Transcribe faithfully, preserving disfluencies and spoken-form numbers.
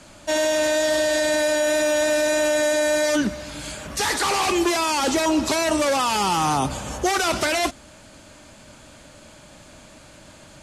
De Colombia, John Córdoba. Una pelota.